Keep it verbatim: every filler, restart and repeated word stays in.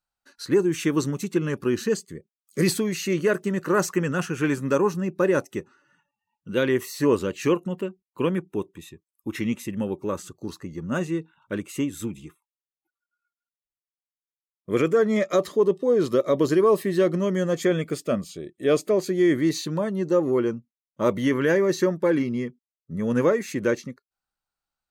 Следующее возмутительное происшествие, рисующее яркими красками наши железнодорожные порядки. Далее все зачеркнуто, кроме подписи. Ученик седьмого класса Курской гимназии Алексей Зудьев. В ожидании отхода поезда обозревал физиогномию начальника станции и остался ею весьма недоволен. Объявляю о сём по линии. Неунывающий дачник.